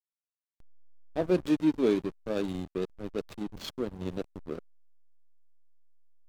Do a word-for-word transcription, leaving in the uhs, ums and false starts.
A fedri di ddweud wrtha i beth oeddet ti'n sgwennu yn y llyfr?